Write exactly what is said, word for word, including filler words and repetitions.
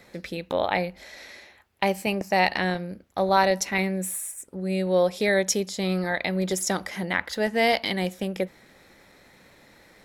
to people. I I think that um, a lot of times we will hear a teaching or and we just don't connect with it. And I think it's